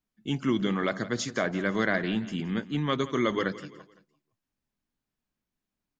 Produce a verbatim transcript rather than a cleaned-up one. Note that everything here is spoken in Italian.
Includono la capacità di lavorare in team in modo collaborativo.